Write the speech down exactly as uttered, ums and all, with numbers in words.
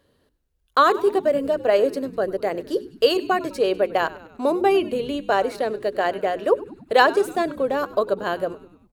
ఆర్థికపరంగా ప్రయోజనం పొందటానికి ఏర్పాటు చేయబడ్డ ముంబై ఢిల్లీ పారిశ్రామిక కారిడార్లో రాజస్థాన్ కూడా ఒక భాగం.